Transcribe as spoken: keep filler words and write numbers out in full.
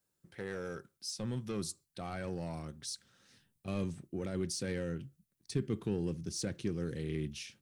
compare some of those dialogues of what I would say are typical of the secular age